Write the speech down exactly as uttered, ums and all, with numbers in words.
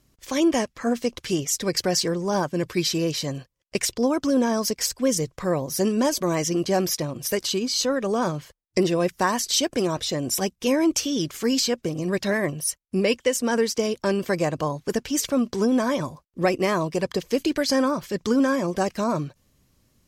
Find that perfect piece to express your love and appreciation. Explore Blue Nile's exquisite pearls and mesmerizing gemstones that she's sure to love. Enjoy fast shipping options like guaranteed free shipping and returns. Make this Mother's Day unforgettable with a piece from Blue Nile. Right now, get up to fifty percent off at Blue Nile dot com.